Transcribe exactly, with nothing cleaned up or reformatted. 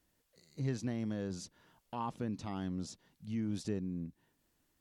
his name is oftentimes used in